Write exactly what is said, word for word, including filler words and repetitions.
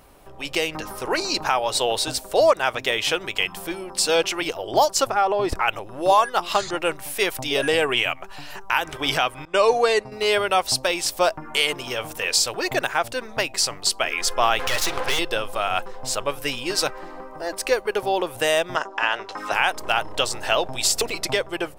We gained three power sources for navigation, we gained food, surgery, lots of alloys, and one hundred fifty Elerium. And we have nowhere near enough space for any of this, so we're going to have to make some space by getting rid of uh, some of these. Let's get rid of all of them, and that. That doesn't help. We still need to get rid of